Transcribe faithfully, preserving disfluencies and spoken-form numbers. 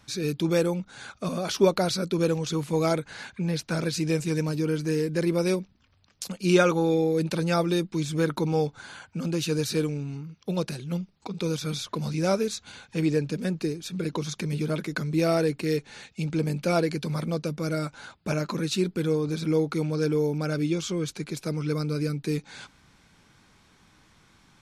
se tuveron a súa casa, tuveron o seu fogar nesta residencia de maiores de, de Ribadeo. E algo entrañable, pois ver como non deixa de ser un, un hotel, non? Con todas as comodidades, evidentemente, sempre hai cosas que mellorar, que cambiar, e que implementar, e que tomar nota para, para corrixir, pero desde logo que é un modelo maravilloso este que estamos levando adiante